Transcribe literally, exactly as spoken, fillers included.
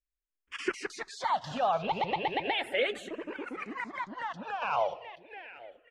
Shut your message now!